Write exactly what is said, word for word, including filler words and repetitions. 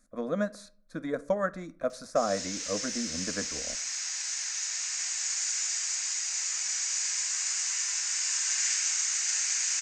the limits to the authority of society over the individual.